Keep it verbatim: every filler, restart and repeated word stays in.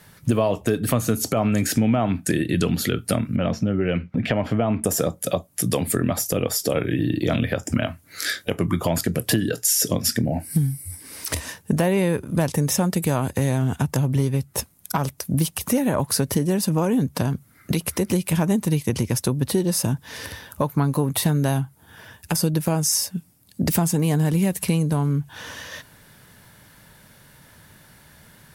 det var alltid, det fanns ett spänningsmoment i, i domsluten, medan nu är det, kan man förvänta sig att, att de för det mesta röstar i enlighet med Republikanska partiets önskemål. Mm. Det där är väldigt intressant tycker jag, att det har blivit allt viktigare också. Tidigare så var det inte riktigt lika, hade inte riktigt lika stor betydelse, och man godkände, alltså det fanns, det fanns en enhällighet kring de